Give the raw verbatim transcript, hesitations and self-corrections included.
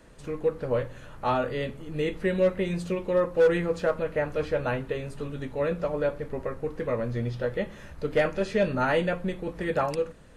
Install করতে হয়। আর net ফ্রেমওয়ার্কটা install করার পরেই হচ্ছে আপনার ক্যামতাসিয়া নাইনটা ইনস্টল যদি করেন তাহলে আপনি প্রপার করতে পারবেন জিনিসটাকে। তো ক্যামতাসিয়া নাইন আপনি কোথা থেকে ডাউনলোড